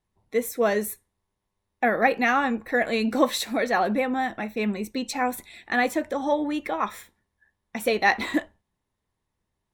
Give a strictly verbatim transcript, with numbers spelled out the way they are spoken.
This was, or right now I'm currently in Gulf Shores, Alabama, at my family's beach house, and I took the whole week off. I say that